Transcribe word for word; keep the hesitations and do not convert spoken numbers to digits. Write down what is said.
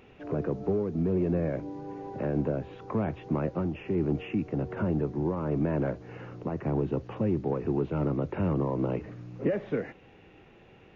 like a bored millionaire, and uh, scratched my unshaven cheek in a kind of wry manner, like I was a playboy who was out on the town all night. Yes, sir.